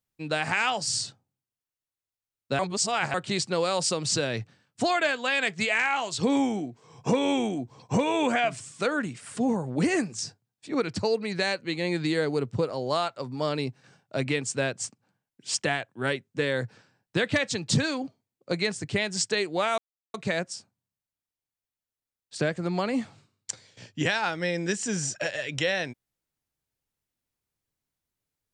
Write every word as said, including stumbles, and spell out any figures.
the house. That beside Marquise Noel, some say. Florida Atlantic, the Owls, who, who, who have thirty-four wins. If you would have told me that at the beginning of the year, I would have put a lot of money against that stat right there. They're catching two against the Kansas State Wildcats. Stacking the money. Yeah, I mean, this is uh, again.